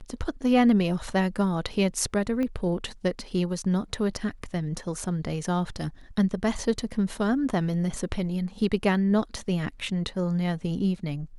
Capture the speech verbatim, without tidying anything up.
To put the enemy off their guard, he had spread a report that he was not to attack them till some days after, and the better to confirm them in this opinion, he began not the action till near the evening.